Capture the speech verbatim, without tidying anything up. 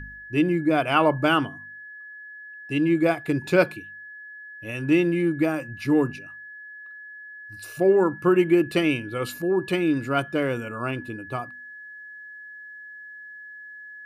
Then you got Alabama. Then you got Kentucky. And then you got Georgia. It's four pretty good teams. Those four teams right there that are ranked in the top